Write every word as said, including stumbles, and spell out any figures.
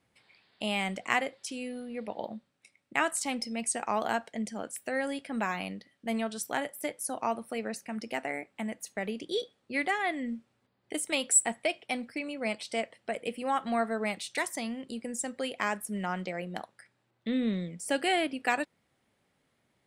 and add it to your bowl. Now it's time to mix it all up until it's thoroughly combined. Then you'll just let it sit so all the flavors come together and it's ready to eat. You're done! This makes a thick and creamy ranch dip, but if you want more of a ranch dressing, you can simply add some non-dairy milk. Mmm, so good! You've got to